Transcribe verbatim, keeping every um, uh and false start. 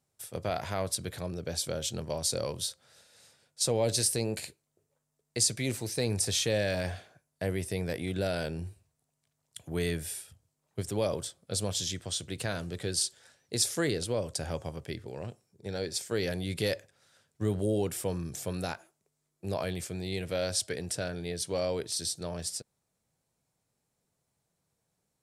about how to become the best version of ourselves. So I just think it's a beautiful thing to share everything that you learn with with the world as much as you possibly can, because it's free as well to help other people, right? You know, it's free, and you get reward from from that, not only from the universe but internally as well. It's just nice to